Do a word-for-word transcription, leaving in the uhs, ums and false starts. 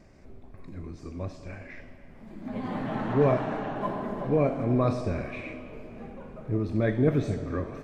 It was the mustache. What? What a mustache. It was magnificent growth.